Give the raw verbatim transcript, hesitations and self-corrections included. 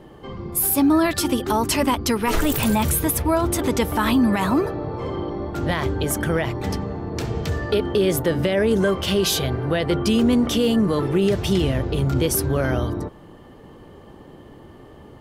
Similar to the altar that directly connects this world to the Divine Realm? That is correct. It is the very location where the Demon King will reappear in this world.